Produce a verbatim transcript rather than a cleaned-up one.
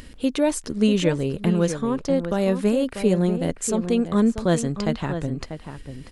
He dressed leisurely and was haunted by a vague feeling that something unpleasant had happened.